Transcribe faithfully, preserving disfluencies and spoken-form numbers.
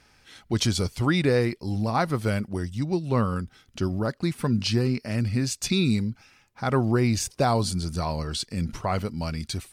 which is a three-day live event where you will learn directly from Jay and his team how to raise thousands of dollars in private money to